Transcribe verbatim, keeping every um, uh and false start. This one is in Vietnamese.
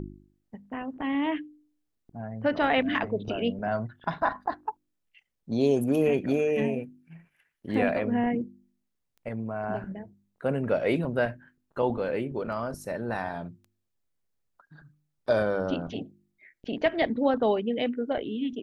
Sao ta? Hai Thôi cho em hạ gục chị đi. năm. Yeah yeah yeah. Giờ em em uh, có nên gợi ý không ta? Câu gợi ý của nó sẽ là uh... chị chị chị chấp nhận thua rồi nhưng em cứ gợi ý đi chị.